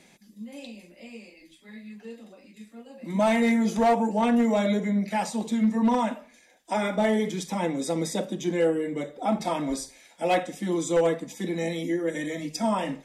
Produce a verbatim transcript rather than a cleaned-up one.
Name, age, where you live, and what you do for a living. My name is Robert Wanyu. I live in Castleton, Vermont. Uh, my age is timeless. I'm a septuagenarian, but I'm timeless. I like to feel as though I could fit in any era at any time.